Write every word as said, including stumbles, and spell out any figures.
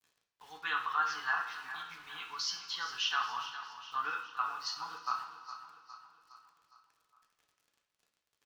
Robert Brasella fut inhumé au cimetière de Charonne, dans le arrondissement de Paris.